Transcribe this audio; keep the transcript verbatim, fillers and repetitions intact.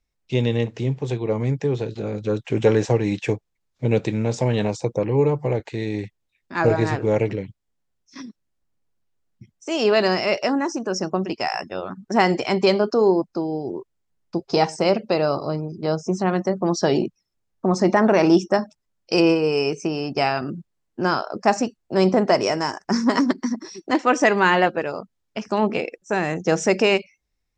tienen el tiempo seguramente, o sea, ya, ya, yo ya les habré dicho, bueno, tienen hasta mañana hasta tal hora para que, para que Hagan se pueda algo. arreglar. Sí, bueno, e- es una situación complicada. Yo, o sea, enti- entiendo tu, tu, tu qué hacer, pero oye, yo sinceramente como soy, como soy tan realista, eh, sí, ya no, casi no intentaría nada. No es por ser mala, pero es como que, ¿sabes? Yo sé que